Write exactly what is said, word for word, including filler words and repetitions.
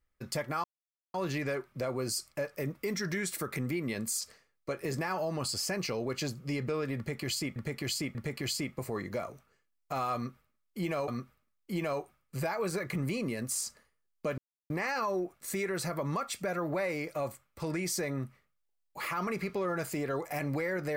technology that, that was uh, introduced for convenience, but is now almost essential, which is the ability to pick your seat and pick your seat and pick your seat before you go. Um, you know, um, you know, that was a convenience, but now theaters have a much better way of policing how many people are in a theater and where they're